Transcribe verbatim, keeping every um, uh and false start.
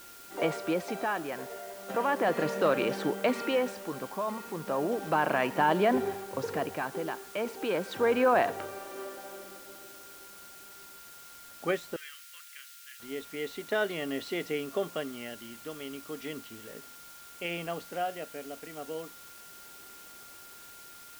S B S Italian. Trovate altre storie su sbs.com.au barra Italian o scaricate la S B S Radio app. Questo è un podcast di S B S Italian e siete in compagnia di Domenico Gentile. E in Australia per la prima volta